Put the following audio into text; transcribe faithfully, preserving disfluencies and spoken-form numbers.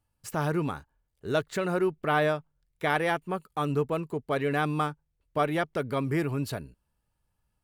अवस्थाहरूमा, लक्षणहरू प्रायः कार्यात्मक अन्धोपनको परिणाममा पर्याप्त गम्भीर हुन्छन्।